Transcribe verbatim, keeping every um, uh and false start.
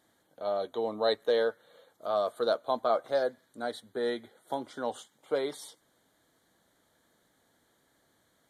uh, going right there uh, for that pump out head. Nice big functional space.